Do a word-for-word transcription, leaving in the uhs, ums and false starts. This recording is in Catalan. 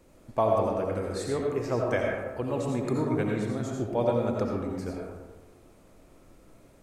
Pal de la degradació és el terra, on els microorganismes ho poden metabolitzar.